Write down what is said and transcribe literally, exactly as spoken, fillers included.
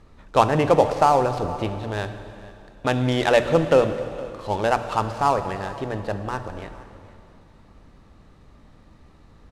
ก่อนหน้านี้ก็บอกเศร้าแล้วสมจริงใช่ไหมมันมีอะไรเพิ่มเติมของระดับความเศร้าอีกไหมฮะที่มันจะมากกว่านี้